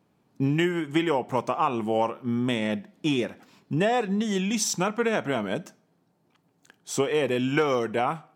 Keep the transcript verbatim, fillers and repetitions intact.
Nu vill jag prata allvar med er. När ni lyssnar på det här programmet så är det lördag